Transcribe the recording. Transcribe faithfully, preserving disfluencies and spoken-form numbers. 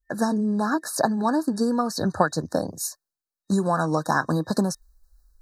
the next and one of the most important things you want to look at when you're picking a